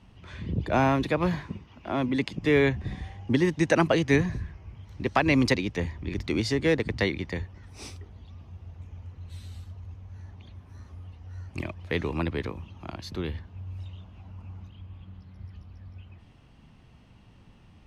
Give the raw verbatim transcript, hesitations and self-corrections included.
uh, cakap apa? Uh, bila kita bila dia tak nampak kita, dia pandai mencari kita. Bila kita tutup whistle ke, dia akan cari kita. Tengok, Fredo, mana Fredo? Ha, situ dia.